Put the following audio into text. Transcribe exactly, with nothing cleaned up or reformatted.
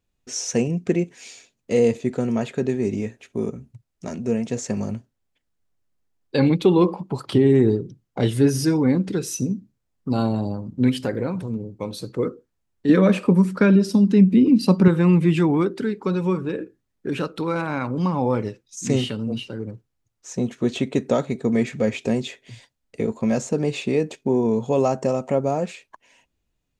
sempre é, ficando mais que eu deveria, tipo, na- durante a semana. É muito louco porque às vezes eu entro assim na, no Instagram, vamos, vamos supor, e eu acho que eu vou ficar ali só um tempinho, só pra ver um vídeo ou outro, e quando eu vou ver, eu já tô há uma hora Sim, mexendo no Instagram. sim, tipo, o TikTok, que eu mexo bastante, eu começo a mexer, tipo, rolar a tela pra baixo.